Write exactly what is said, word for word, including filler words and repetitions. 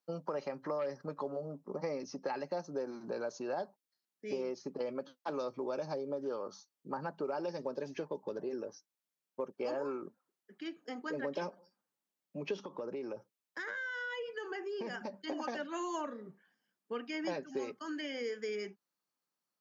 por ejemplo, es muy común eh, si te alejas de, de la ciudad, sí. que si te metes a los lugares ahí medios más naturales, encuentras muchos cocodrilos. Porque el, ¿Qué encuentras muchos cocodrilos. ¡Ay, no me digas! Tengo terror. Porque he visto sí. un montón de, de